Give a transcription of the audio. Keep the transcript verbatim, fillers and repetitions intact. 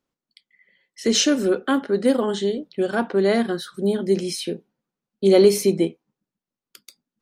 Ses cheveux un peu dérangés lui rappelèrent un souvenir délicieux. Il allait céder.